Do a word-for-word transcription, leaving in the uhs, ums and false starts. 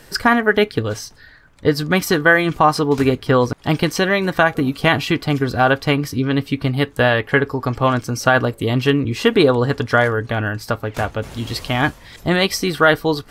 It's kind of ridiculous. It makes it very impossible to get kills, and considering the fact that you can't shoot tankers out of tanks, even if you can hit the critical components inside like the engine, you should be able to hit the driver, gunner, and stuff like that, but you just can't. It makes these rifles